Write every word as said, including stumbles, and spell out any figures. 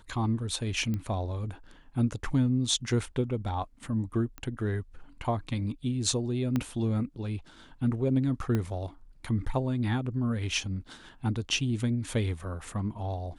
Conversation followed, and the twins drifted about from group to group, talking easily and fluently, and winning approval, compelling admiration, and achieving favor from all.